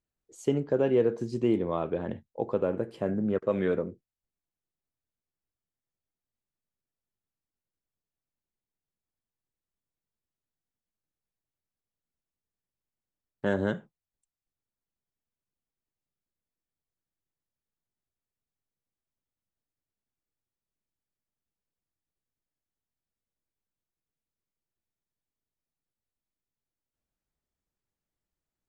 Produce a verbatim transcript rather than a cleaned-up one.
senin kadar yaratıcı değilim abi, hani o kadar da kendim yapamıyorum. Hı hı.